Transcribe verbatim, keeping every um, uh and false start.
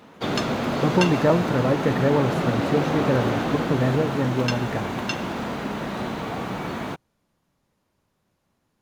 Va publicar un treball que creua les tradicions literàries portugueses i angloamericanes.